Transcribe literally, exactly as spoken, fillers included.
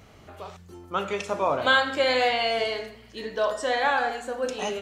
Ma anche il sapore. Ma anche il dolce, cioè, ah, i sapori. Eh.